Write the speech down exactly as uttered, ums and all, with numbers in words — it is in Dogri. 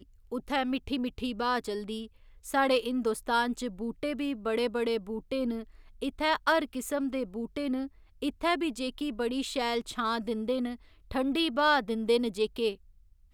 उत्थै मिट्ठी मिट्ठी ब्हाऽ चलदी साढ़े हिन्दोस्तान च बूह्टे बी बड़े बड़े बूह्टे न इत्थै हर किस्म दे बूह्टे न इत्थै बी जेह्की बड़ी शैल छां दिंदे न ठंडी ब्हाऽ दिंदे न जेह्के